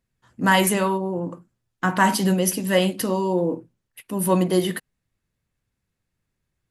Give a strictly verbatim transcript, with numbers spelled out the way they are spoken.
Mas eu, a partir do mês que vem, tô, tipo, vou me dedicar